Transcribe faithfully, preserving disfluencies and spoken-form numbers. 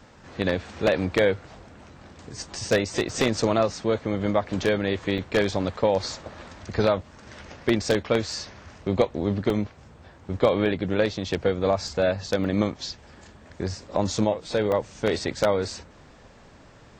you know, let him go. It's to say, seeing someone else working with him back in Germany if he goes on the course, because I've been so close. We've got we've become we've got a really good relationship over the last uh, so many months. Because on some so about thirty-six hours,